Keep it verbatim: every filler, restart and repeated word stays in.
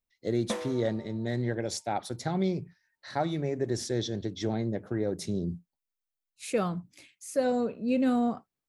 at H P, and, and then you're going to stop. So tell me how you made the decision to join the Creo team. Sure. So, you know,